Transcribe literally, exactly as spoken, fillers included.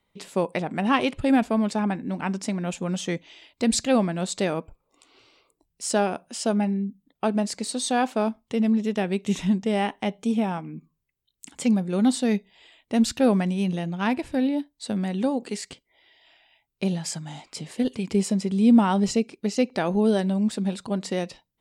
et for, eller man har et primært formål, så har man nogle andre ting, man også vil undersøge. Dem skriver man også derop. Så, så man, og man skal så sørge for, det er nemlig det, der er vigtigt, det er, at de her ting, man vil undersøge, dem skriver man i en eller anden rækkefølge, som er logisk, eller som er tilfældig. Det er sådan set lige meget, hvis ikke, hvis ikke der overhovedet er nogen som helst grund til, at